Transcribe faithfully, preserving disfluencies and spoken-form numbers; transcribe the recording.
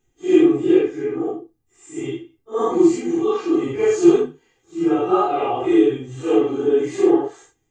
qui est l'on vit actuellement, c'est impossible. Je crois que je connais personne qui n'a pas. Alors après, il y a différents degrés d'addiction, hein.